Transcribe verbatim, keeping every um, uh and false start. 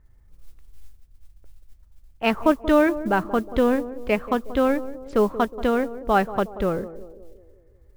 এসত্তৰ, বাসত্তৰ, তেসত্তৰ, চৌসত্তৰ, পঁয়সত্তৰ